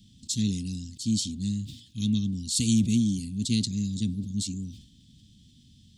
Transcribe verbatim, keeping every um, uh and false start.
犀利啦！之前咧啱啱啊四比二贏個車仔啊，真係唔好講笑啊！